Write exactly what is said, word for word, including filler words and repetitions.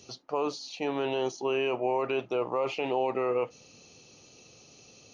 He was posthumously awarded the Russian Order of